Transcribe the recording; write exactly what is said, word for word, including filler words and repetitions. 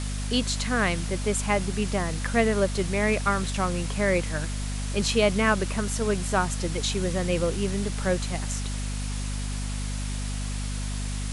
Each time that this had to be done, Coretta lifted Mary Armstrong and carried her, and she had now become so exhausted that she was unable even to protest.